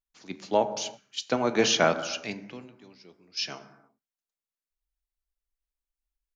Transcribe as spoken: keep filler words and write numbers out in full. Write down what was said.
flip-flops estão agachados em torno de um jogo no chão.